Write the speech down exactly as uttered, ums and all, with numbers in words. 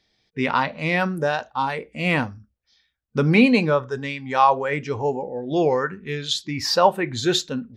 The I am that I am. The meaning of the name Yahweh, Jehovah, or Lord is the self-existent